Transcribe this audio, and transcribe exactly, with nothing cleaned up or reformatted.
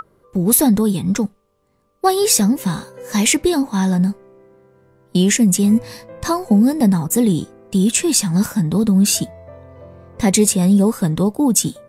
不算多严重，万一想法还是变化了呢？一瞬间，汤洪恩的脑子里的确想了很多东西。他之前有很多顾忌，